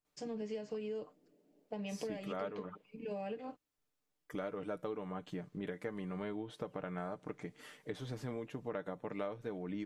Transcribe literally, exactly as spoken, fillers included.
Eso no sé si has oído también por Sí, ahí, por tu claro. pueblo o algo. Claro, es la tauromaquia. Mira que a mí no me gusta para nada porque eso se hace mucho por acá por lados de Bolivia.